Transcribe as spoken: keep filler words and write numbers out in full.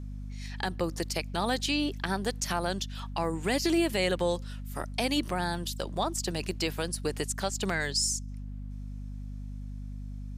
And both the technology and the talent are readily available for any brand that wants to make a difference with its customers.